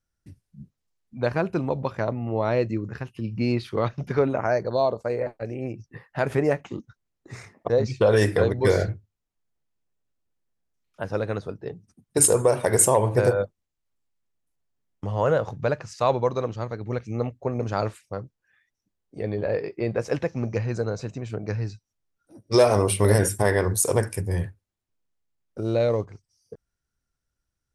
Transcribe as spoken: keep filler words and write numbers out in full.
دخلت المطبخ يا عم وعادي، ودخلت الجيش وعملت كل حاجه، بعرف أي يعني ايه، عارف يعني ايه اكل. مش ماشي. عليك طيب قبل بص، كده. هسألك انا سؤال تاني. اسأل بقى حاجة صعبة كده. أه ما هو انا خد بالك الصعب برضه انا مش عارف اجيبه لك، لان انا ممكن أكون انا مش عارف، فاهم؟ يعني لا- انت اسئلتك متجهزه، انا اسئلتي مش متجهزه. لا أنا مش فاهم؟ مجهز حاجة، أنا بسألك كده يعني. لا يا راجل.